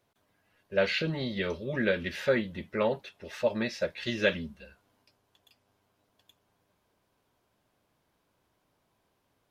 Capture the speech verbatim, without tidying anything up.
La chenille roule les feuilles des plantes pour former sa chrysalide.